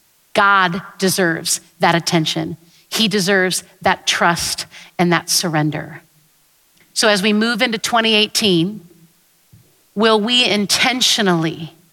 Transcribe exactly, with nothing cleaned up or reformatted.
God deserves that attention. He deserves that trust and that surrender. So as we move into twenty eighteen, will we intentionally